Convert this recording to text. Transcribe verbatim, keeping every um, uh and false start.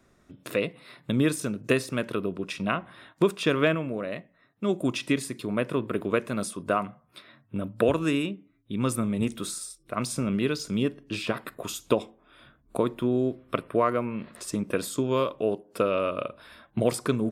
две намира се на десет метра дълбочина в Червено море, на около четирийсет километра от бреговете на Судан. На борда ѝ има знаменитост. Там се намира самият Жак Кусто, който, предполагам, се интересува от а, морска наука